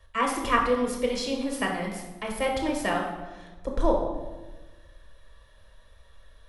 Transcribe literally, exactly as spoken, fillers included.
As the captain was finishing his sentence, I said to myself, "But Paul,